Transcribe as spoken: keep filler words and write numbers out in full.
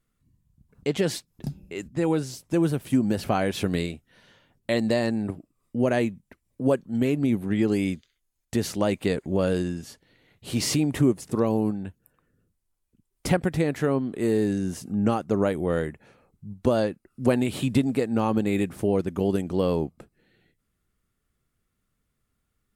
it just it, there was there was a few misfires for me, and then what I what made me really dislike it was he seemed to have thrown temper tantrum is not the right word, but when he didn't get nominated for the Golden Globe,